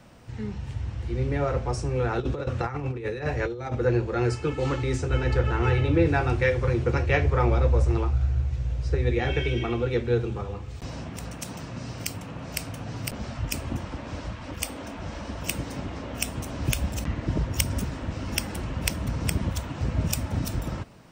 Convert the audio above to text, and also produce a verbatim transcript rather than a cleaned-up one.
இனிமேல் வர பசங்களை அழுப்புறதை தாங்க முடியாது. எல்லாம் அப்படி தான் கேட்க போகிறாங்க. ஸ்கூல் போகும்போது டீசெண்டாக நினச்சி விட்டாங்க. இனிமேல் என்ன நான் கேட்க போகிறேன், இப்போ தான் கேட்க போகிறாங்க வர பசங்களாம். ஸோ இவர் ஹேர் கட்டிங் பண்ண பிறகு எப்படி வருதுன்னு பார்க்கலாம்.